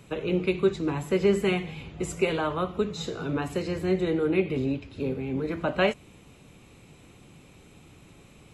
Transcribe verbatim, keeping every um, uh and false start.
इनके कुछ मैसेजेस हैं, इसके अलावा कुछ मैसेजेस हैं जो इन्होंने डिलीट किए हुए हैं, मुझे पता है।